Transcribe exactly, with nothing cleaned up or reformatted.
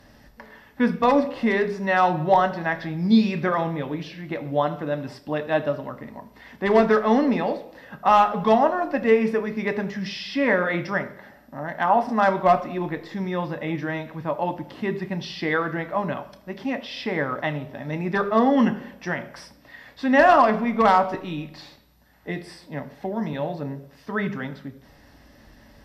Because both kids now want and actually need their own meal. We used to get one for them to split. That doesn't work anymore. They want their own meals. Uh, gone are the days that we could get them to share a drink. All right, Alice and I would go out to eat. We'll get two meals and a drink without, oh, the kids can share a drink. Oh, no. They can't share anything. They need their own drinks. So now if we go out to eat, it's, you know, four meals and three drinks. We